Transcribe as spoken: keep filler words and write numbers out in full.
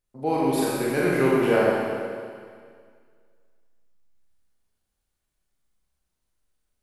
Borussia, no primeiro jogo já.